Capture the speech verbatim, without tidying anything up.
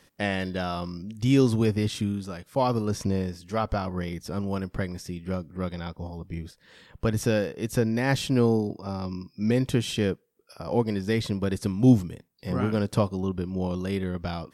and um, deals with issues like fatherlessness, dropout rates, unwanted pregnancy, drug, drug and alcohol abuse. But it's a it's a national um, mentorship uh, organization, but it's a movement. And right. we're going to talk a little bit more later about